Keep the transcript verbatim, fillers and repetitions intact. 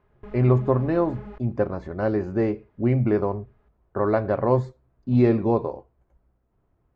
En los torneos internacionales de Wimbledon, Roland Garros y el Godó.